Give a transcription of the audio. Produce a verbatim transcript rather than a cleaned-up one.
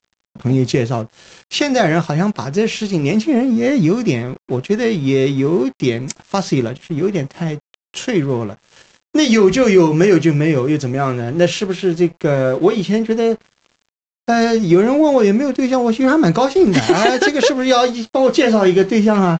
朋友介绍，现代人好像把这事情，年轻人也有点，我觉得也有点 fussy 了，就是有点太脆弱了。那有就有，没有就没有，又怎么样呢？那是不是这个？我以前觉得，呃，有人问我有没有对象，我其实还蛮高兴的啊。这个是不是要帮我介绍一个对象啊？